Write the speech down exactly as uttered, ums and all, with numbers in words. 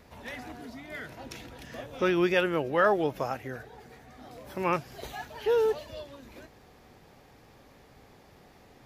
Look, we got even a werewolf out here. Come on. Shoot.